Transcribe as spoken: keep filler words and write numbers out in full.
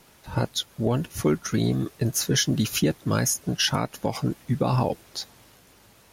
Hat Wonderful Dream inzwischen die viertmeisten Chartwochen überhaupt.